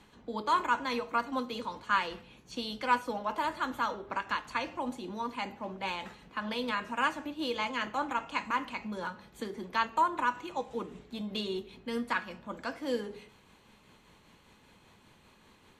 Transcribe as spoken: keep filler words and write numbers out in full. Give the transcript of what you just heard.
ปู่ต้อนรับนายกรัฐมนตรีของไทยชี้กระทรวงวัฒนธรรมซาอุประกาศใช้พรมสีม่วงแทนพรมแดงทั้งในงานพระราชพิธีและงานต้อนรับแขกบ้านแขกเมืองสื่อถึงการต้อนรับที่อบอุ่นยินดีเนื่องจากเหตุผลก็คือ